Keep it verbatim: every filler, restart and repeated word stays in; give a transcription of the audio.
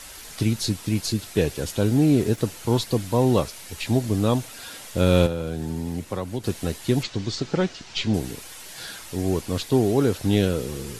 тридцать - тридцать пять. Остальные это просто балласт. Почему бы нам э, не поработать над тем, чтобы сократить? Почему нет? Вот. На что Олев мне